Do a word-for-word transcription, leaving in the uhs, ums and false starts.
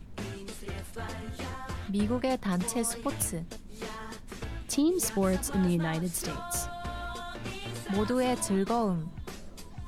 미국의 단체 스포츠. Team sports in the United States. 모두의 즐거움.